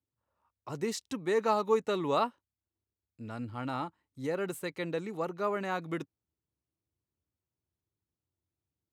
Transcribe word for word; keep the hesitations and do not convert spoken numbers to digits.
ಅದೆಷ್ಟ್ ಬೇಗ ಆಗೋಯ್ತಲ್ವಾ! ನನ್ ಹಣ ಎರಡ್ ಸೆಕೆಂಡಲ್ಲಿ ವರ್ಗಾವಣೆ ಆಗ್ಬಿಡ್ತ್!